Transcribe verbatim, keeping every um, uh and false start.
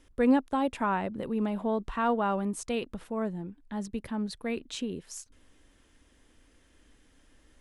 Bring up thy tribe, that we may hold powwow in state before them, as becomes great chiefs.